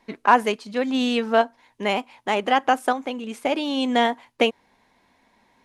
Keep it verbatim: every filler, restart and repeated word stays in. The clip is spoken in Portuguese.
azeite de oliva, né? Na hidratação tem glicerina, tem